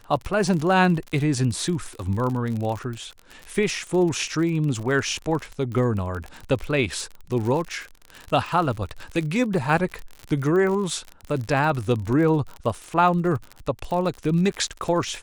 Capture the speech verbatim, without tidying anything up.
A pleasant land it is in sooth of murmuring waters, fish-full streams where sport the gurnard, the plaice, the roach, the halibut, the gibbed haddock, the grills, the dab, the brill, the flounder, the pollock, the mixed coarse